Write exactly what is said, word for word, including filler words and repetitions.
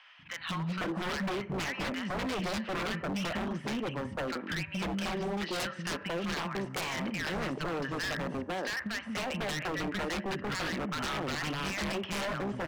then hopefully we'll get your destination for meals for premium gifts, the show stopping flowers, and areas of desserts. Start by saving thirty percent with prime on all body care and candles.